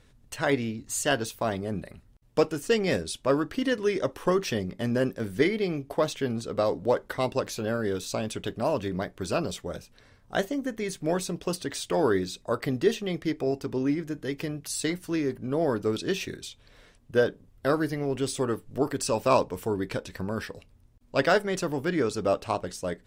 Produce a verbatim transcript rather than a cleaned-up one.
tidy, satisfying ending. But the thing is, by repeatedly approaching and then evading questions about what complex scenarios science or technology might present us with, I think that these more simplistic stories are conditioning people to believe that they can safely ignore those issues, that everything will just sort of work itself out before we cut to commercial. Like, I've made several videos about topics like